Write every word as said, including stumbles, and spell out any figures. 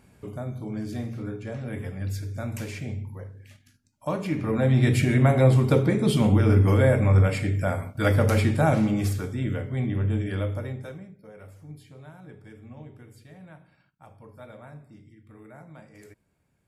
Soltanto un esempio del genere che è nel settantacinque. Oggi i problemi che ci rimangono sul tappeto sono quelli del governo della città, della capacità amministrativa, quindi voglio dire l'apparentamento era funzionale per noi, per Siena, a portare avanti il programma e